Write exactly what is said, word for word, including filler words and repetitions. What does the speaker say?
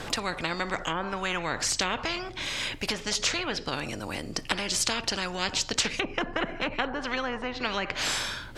to work. And I remember on the way to work stopping because this tree was blowing in the wind. And I just stopped and I watched the tree. And then I had this realization of like,